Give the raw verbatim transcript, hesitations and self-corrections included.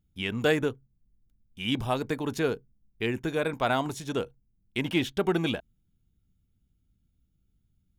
എന്താ ഇത്? ഈ ഭാഗത്തെക്കുറിച്ച് എഴുത്തുകാരൻ പരാമർശിച്ചത് എനിക്ക് ഇഷ്ടപ്പെടുന്നില്ല.